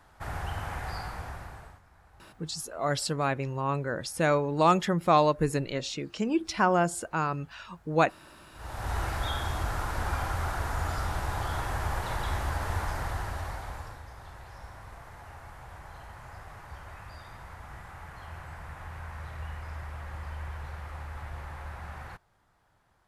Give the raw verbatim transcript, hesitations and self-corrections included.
which is, are surviving longer. So long-term follow-up is an issue. Can you tell us um, what